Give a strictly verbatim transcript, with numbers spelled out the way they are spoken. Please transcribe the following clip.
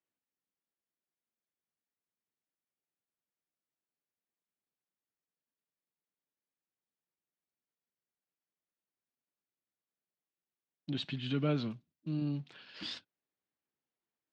Le speech de base? Mmh.